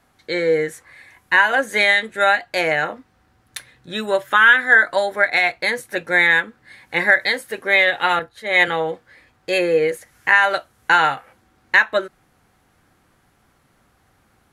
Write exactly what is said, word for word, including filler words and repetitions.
is Alexandra L. You will find her over at Instagram, and her Instagram uh, channel is Al uh, Apple.